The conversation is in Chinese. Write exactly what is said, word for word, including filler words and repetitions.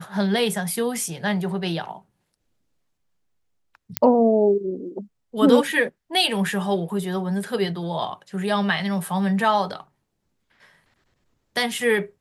很累想休息，那你就会被咬。哦，我都嗯，是那种时候，我会觉得蚊子特别多，就是要买那种防蚊罩的。但是